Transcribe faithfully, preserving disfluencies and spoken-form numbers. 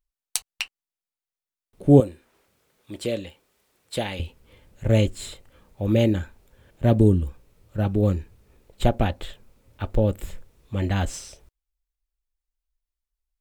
Kuon, mchele, chae, rech, omena, rabolo, rabuon, chapat, apoth, mandas.